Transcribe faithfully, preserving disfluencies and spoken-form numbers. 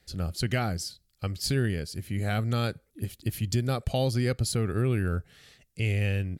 It's enough. So guys, I'm serious. If you have not, if if you did not pause the episode earlier and